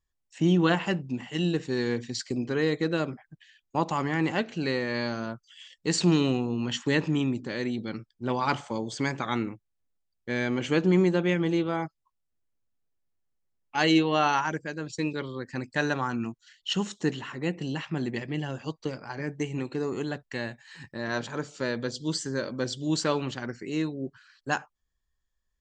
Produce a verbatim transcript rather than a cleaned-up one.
في واحد محل في في اسكندرية كده، مح- مطعم يعني أكل، آه، اسمه مشويات ميمي تقريبا، لو عارفه أو سمعت عنه. آه، مشويات ميمي ده بيعمل إيه بقى؟ أيوة، عارف آدم سينجر كان اتكلم عنه. شفت الحاجات اللحمة اللي بيعملها ويحط عليها الدهن وكده، ويقول لك آه، آه، مش عارف، آه، بسبوسة بسبوسة ومش عارف إيه و... لا،